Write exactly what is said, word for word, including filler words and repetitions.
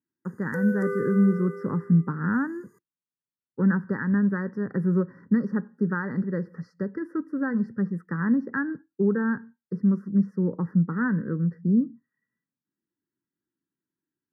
auf der einen Seite irgendwie so zu offenbaren und auf der anderen Seite, also so, ne, ich habe die Wahl, entweder ich verstecke es sozusagen, ich spreche es gar nicht an, oder ich muss mich so offenbaren irgendwie.